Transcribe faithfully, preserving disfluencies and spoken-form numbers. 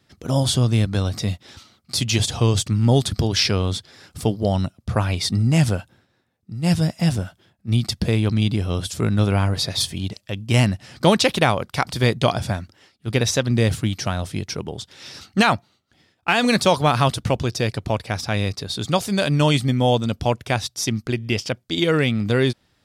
but also the ability to just host multiple shows for one price. Never, never, ever need to pay your media host for another R S S feed again. Go and check it out at captivate dot f m. You'll get a seven-day free trial for your troubles. Now, I am going to talk about how to properly take a podcast hiatus. There's nothing that annoys me more than a podcast simply disappearing. There is